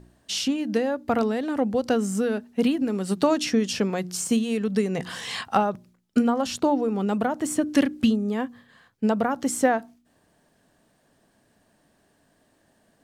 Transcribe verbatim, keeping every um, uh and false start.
Ще йде паралельна робота з рідними, з оточуючими цієї людини. Налаштовуємо набратися терпіння, набратися